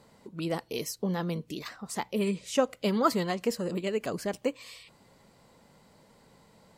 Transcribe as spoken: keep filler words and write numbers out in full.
tu vida es una mentira. O sea, el shock emocional que eso debería de causarte